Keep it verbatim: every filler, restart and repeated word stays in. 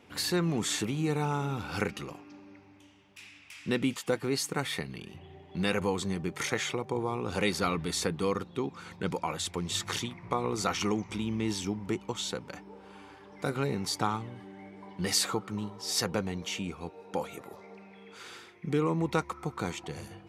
Tak se mu svírá hrdlo. Nebýt tak vystrašený. Nervózně by přešlapoval, hryzal by se do rtu, nebo alespoň skřípal zažloutlými zuby o sebe. Takhle jen stál, neschopný sebemenšího pohybu. Bylo mu tak pokaždé,